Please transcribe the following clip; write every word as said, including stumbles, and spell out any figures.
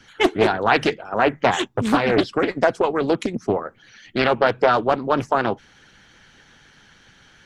Yeah, I like it. I like that. The fire is great. That's what we're looking for. You know, but uh, one, one final